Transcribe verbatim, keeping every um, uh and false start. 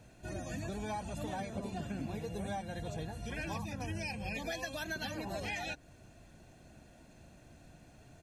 दुर्व्यवहार जस्तो लागेको मैले दुर्व्यवहार गरेको छैन। तपाईले त गर्न लाग्नु